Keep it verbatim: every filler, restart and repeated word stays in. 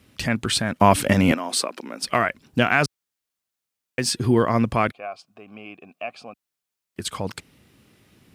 ten percent off any and all supplements. All right. Now, as guys who are on the podcast, they made an excellent, it's called